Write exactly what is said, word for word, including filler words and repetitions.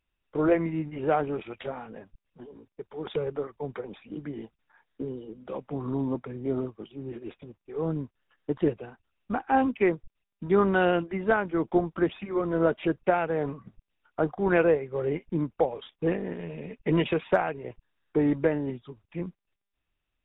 problemi di disagio sociale, che pur sarebbero comprensibili dopo un lungo periodo così di restrizioni, eccetera, ma anche di un disagio complessivo nell'accettare alcune regole imposte e necessarie per il bene di tutti,